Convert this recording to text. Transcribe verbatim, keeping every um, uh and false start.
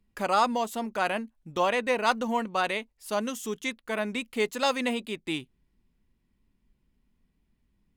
ਖ਼ਰਾਬ ਮੌਸਮ ਕਾਰਨ ਦੌਰੇ ਦੇ ਰੱਦ ਹੋਣ ਬਾਰੇ ਸਾਨੂੰ ਸੂਚਿਤ ਕਰਨ ਦੀ ਖੇਚਲਾ ਵੀ ਨਹੀਂ ਕੀਤੀ।